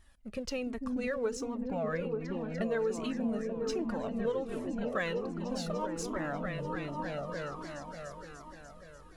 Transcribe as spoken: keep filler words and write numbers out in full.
It contained the clear whistle of glory, and there was even the tinkle of little friend, the song sparrow.